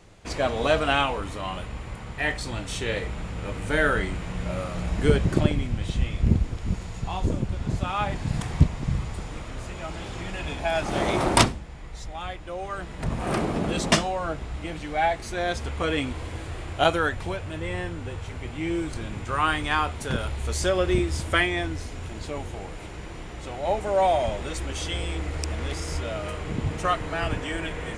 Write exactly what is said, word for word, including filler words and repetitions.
It's got eleven hours on it. Excellent shape. A very uh, good cleaning machine. Also to the side, you can see on this unit it has a slide door. This door gives you access to putting other equipment in that you could use in drying out uh, facilities, fans, and so forth. So overall, this machine and this uh, truck mounted unit is